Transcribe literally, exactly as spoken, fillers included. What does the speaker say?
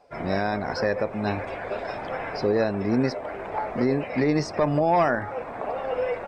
Ayan, nakasetup na. So yan, linis, linis pa more.